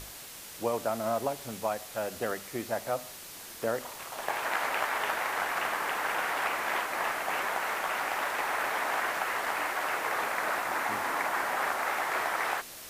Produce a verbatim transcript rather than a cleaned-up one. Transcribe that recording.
Well done, and I'd like to invite uh, Derek Cusack up. Derek.